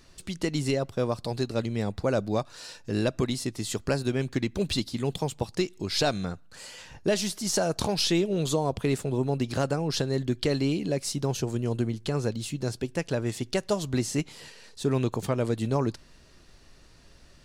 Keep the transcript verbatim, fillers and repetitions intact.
Hospitalisé après avoir tenté de rallumer un poêle à bois. La police était sur place, de même que les pompiers qui l'ont transporté au Cham. La justice a tranché. onze ans après l'effondrement des gradins au Chanel de Calais. L'accident survenu en deux mille quinze à l'issue d'un spectacle avait fait quatorze blessés. Selon nos confrères de La Voix du Nord, le